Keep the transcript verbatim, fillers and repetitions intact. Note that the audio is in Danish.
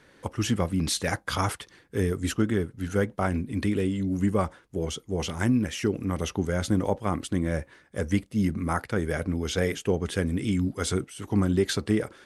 Og pludselig var vi en stærk kraft. Vi, skulle ikke, vi var ikke bare en, en del af E U, vi var vores, vores egen nation, når der skulle være sådan en opremsning af, af vigtige magter i verden, U S A, Storbritannien, E U, altså så kunne man lægge sig der,